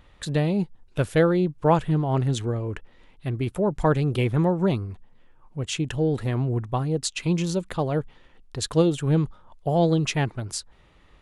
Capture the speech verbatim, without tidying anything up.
Next day the fairy brought him on his road, and before parting gave him a ring, which she told him would by its changes of colour disclose to him all enchantments.